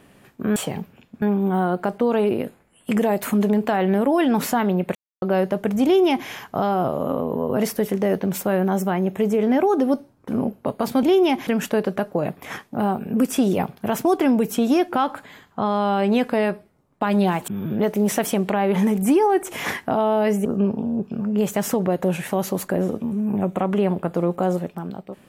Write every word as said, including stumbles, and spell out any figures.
которые играют фундаментальную роль, но сами не предполагают определения. Аристотель дает им свое название «предельные роды». Вот ну, посмотрим, что это такое. Бытие. Рассмотрим бытие как некое понятие. Это не совсем правильно делать. Есть особая тоже философская проблема, которая указывает нам на то.